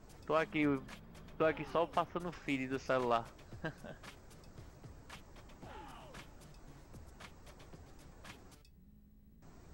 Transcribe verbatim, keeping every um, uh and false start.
Tô aqui, tô aqui só passando o feed do celular.